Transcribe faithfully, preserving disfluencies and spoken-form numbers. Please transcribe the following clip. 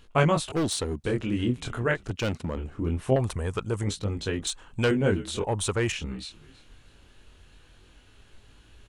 I must also beg leave to correct the gentleman who informed me that Livingstone takes no notes or observations.